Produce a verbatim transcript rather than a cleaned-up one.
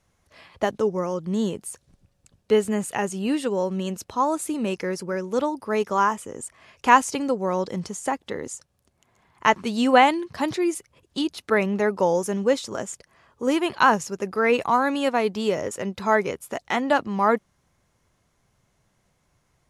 that the world needs. Business as usual means policymakers wear little gray glasses, casting the world into sectors. At the U N, countries each bring their goals and wish list, leaving us with a gray army of ideas and targets that end up marching